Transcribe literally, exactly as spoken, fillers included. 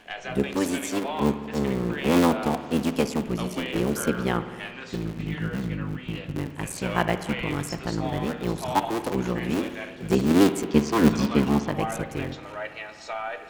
de positif. On, on entend éducation positive et on sait bien, même assez rabattu pendant un certain nombre d'années, et on se rend compte aujourd'hui des limites. Quelles sont les différences avec cette,